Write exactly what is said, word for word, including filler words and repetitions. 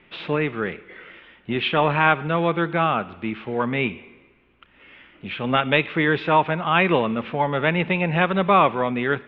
slavery. You shall have no other gods before me. You shall not make for yourself an idol in the form of anything in heaven above, or on the earth